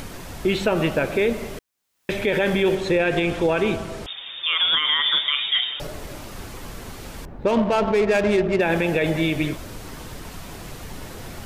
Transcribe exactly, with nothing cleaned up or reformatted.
izan ditake, eskerren bihurtzea jainkoari. Zonbat beidari ez dira hemen gaindi bil.